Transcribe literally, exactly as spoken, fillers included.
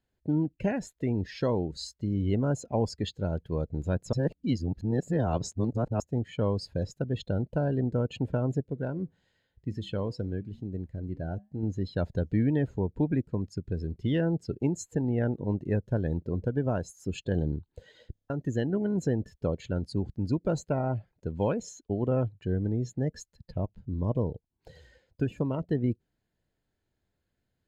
Casting-Shows, die jemals ausgestrahlt wurden. Seit zweitausendsechs sind Casting-Shows fester Bestandteil im deutschen Fernsehprogramm. Diese Shows ermöglichen den Kandidaten, sich auf der Bühne vor Publikum zu präsentieren, zu inszenieren und ihr Talent unter Beweis zu stellen. Die Sendungen sind Deutschland sucht den Superstar, The Voice oder Germany's Next Top Model. Durch Formate wie